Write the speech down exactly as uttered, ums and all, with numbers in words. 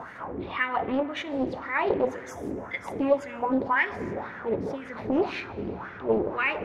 how it ambushes its prey is it stays in one place and it sees a fish, it waits